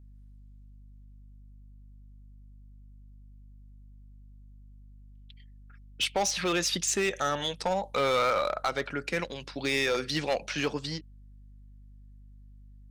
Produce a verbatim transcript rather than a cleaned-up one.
Je pense qu'il faudrait se fixer un montant euh, avec lequel on pourrait vivre en plusieurs vies